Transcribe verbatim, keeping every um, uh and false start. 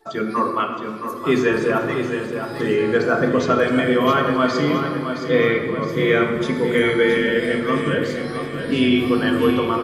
normal, normal. Y desde hace, desde hace, desde hace cosa de medio año o así, eh, conocí a un chico que vive en Londres y con él voy tomando